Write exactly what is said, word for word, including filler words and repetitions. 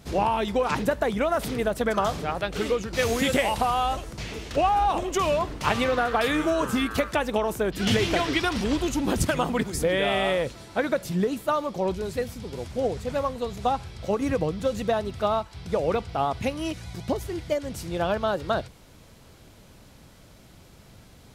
와 이거 앉았다 일어났습니다. 체베망. 자 하단 긁어줄 때 오히려 딜캐. 아하. 와 공중 안 일어나는 거 알고 딜캐까지 걸었어요. 딜레이 이 경기는 모두 준발잘 마무리했습니다. 네. 아 그러니까 딜레이 싸움을 걸어주는 센스도 그렇고 체베망 선수가 거리를 먼저 지배하니까 이게 어렵다. 팽이 붙었을 때는 진이랑 할만하지만